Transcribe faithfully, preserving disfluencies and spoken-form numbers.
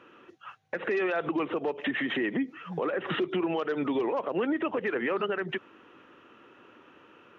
est-ce que yow yaa dugal sa bopp ci fichier bi wala est-ce que sa tur moo dem dugal waaw xam nga nit a ko ci def yow da nga dem ci